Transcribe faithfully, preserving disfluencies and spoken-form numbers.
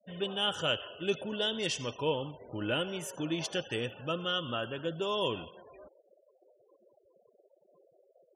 בנחת, לכולם יש מקום, כולם יזכו להשתתף במעמד הגדול.